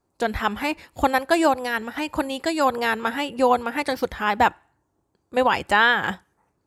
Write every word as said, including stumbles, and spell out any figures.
จนทำให้คนนั้นก็โยนงานมาให้คนนี้ก็โยนงานมาให้โยนมาให้จนสุดท้ายแบบไม่ไหวจ้า